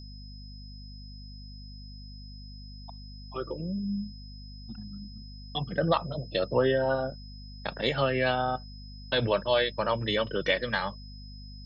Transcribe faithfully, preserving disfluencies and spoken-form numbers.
Tôi cũng ừm, không phải thất vọng đâu mà kiểu tôi ờ, cảm thấy hơi ờ, hơi buồn thôi. Còn ông thì ông thử kể xem nào.